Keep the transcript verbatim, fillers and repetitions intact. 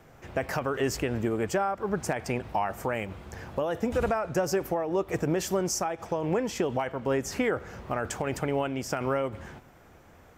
that cover is going to do a good job of protecting our frame. Well, I think that about does it for our look at the Michelin Cyclone windshield wiper blades here on our twenty twenty-one Nissan Rogue.